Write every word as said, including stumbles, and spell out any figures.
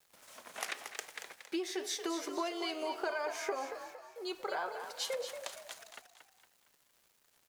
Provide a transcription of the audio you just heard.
Пишет, что уж больно ему хорошо. Не правда? Почему?